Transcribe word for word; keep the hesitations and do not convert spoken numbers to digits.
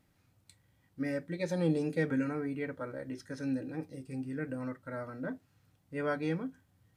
මේ ඇප්ලිකේෂන් එකේ link එක බලනවා වීඩියෝට පල්ලා ඩිස්කෂන් දෙන්නම්. ඒකෙන් ගිහලා download කරගන්න. ඒ වගේම